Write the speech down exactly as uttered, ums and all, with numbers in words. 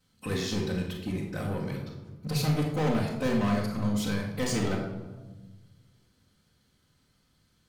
olisi syytä nyt kiinnittää huomiota? Tässä on nyt kolme teemaa, jotka nousee esille.